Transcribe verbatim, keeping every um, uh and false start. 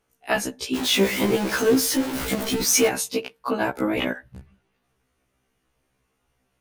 as a teacher, an inclusive, enthusiastic collaborator.